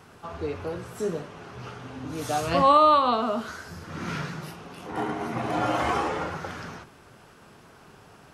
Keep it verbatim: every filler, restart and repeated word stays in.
对，都是吃的。你咱们。哦。